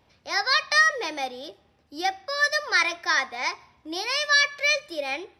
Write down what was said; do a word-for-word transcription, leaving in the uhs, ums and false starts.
எவர்டர்ம் memory எப்போதும் மறக்காத நினைவாற்றல் திறன்